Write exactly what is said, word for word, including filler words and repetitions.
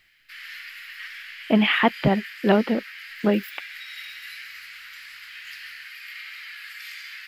يعني حتى لو ده like